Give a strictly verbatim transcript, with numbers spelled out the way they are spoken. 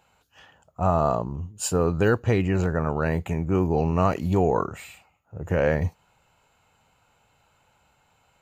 Um, so their pages are going to rank in Google, not yours. Okay.